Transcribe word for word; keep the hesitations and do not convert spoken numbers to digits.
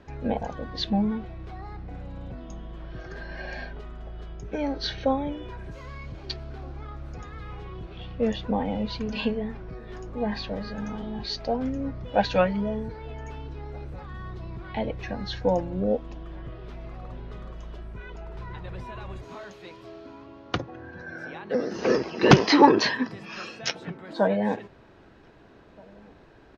Met that bit this morning. Yeah, that's fine. Just my O C D there. Rasterizer stone. Rasterizer there. Edit, transform, warp. I never said I was perfect. See, I never going to want to. Sorry that.